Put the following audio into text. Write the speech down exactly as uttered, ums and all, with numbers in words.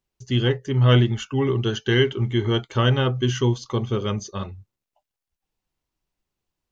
Es ist direkt dem Heiligen Stuhl unterstellt und gehört keiner Bischofskonferenz an.